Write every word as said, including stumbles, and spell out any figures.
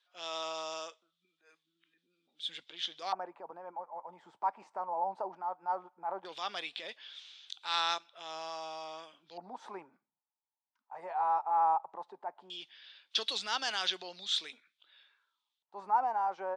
uh, myslím, že prišli do Ameriky, alebo neviem, on, oni sú z Pakistanu, ale on sa už na, na, narodil v Amerike a uh, bol muslim. A, je, a, a proste taký... Čo to znamená, že bol muslim? To znamená, že